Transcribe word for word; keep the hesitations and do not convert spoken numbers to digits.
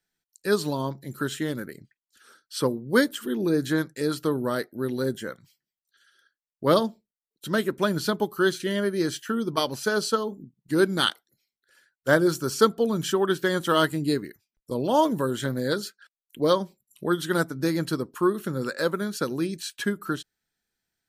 Islam and Christianity. So which religion is the right religion? Well, to make it plain and simple, Christianity is true. The Bible says so. Good night. That is the simple and shortest answer I can give you. The long version is, well, we're just going to have to dig into the proof and the evidence that leads to Christianity.